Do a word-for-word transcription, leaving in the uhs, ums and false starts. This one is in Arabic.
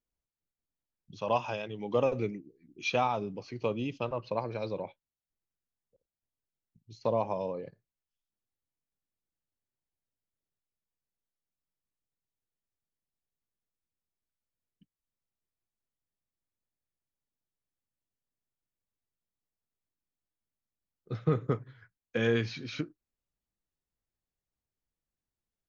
بصراحة يعني مجرد الإشاعة البسيطة دي، فأنا بصراحة مش عايز أروح. بصراحة اه يعني. آه، ش- ش-